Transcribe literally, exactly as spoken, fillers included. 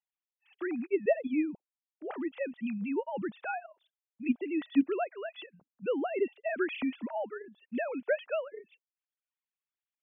Spring, is that you? Allbirds have some new Allbirds styles. Meet the new Superlight collection, the lightest ever shoes from Allbirds, now in fresh colors.